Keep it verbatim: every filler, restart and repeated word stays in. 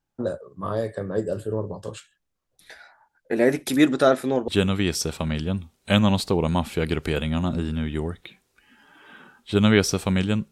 لا، معايا كان عيد ألفين وأربعتاشر. العيد الكبير بتاع ألفين وأربعتاشر. Genovese-familjen, en av de stora maffiagrupperingarna i New York. Genovese-familjen